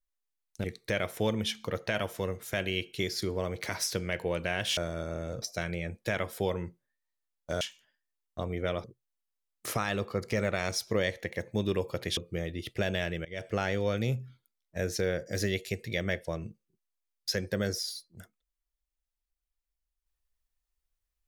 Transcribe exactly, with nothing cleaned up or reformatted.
Terraform, és akkor a Terraform felé készül valami custom megoldás, aztán ilyen Terraform, amivel a fájlokat generálsz, projekteket, modulokat, és ott majd így planelni, meg apply-olni. Ez, ez egyébként igen megvan. Szerintem ez